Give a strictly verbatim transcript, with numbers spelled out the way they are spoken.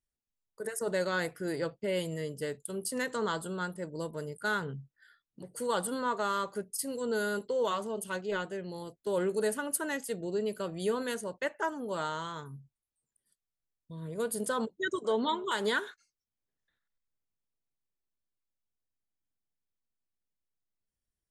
그래서 내가 그 옆에 있는 이제 좀 친했던 아줌마한테 물어보니까 뭐 그 아줌마가 그 친구는 또 와서 자기 아들 뭐 또 얼굴에 상처 낼지 모르니까 위험해서 뺐다는 거야. 와, 이거 진짜 뭐 해도 너무한 거 아니야?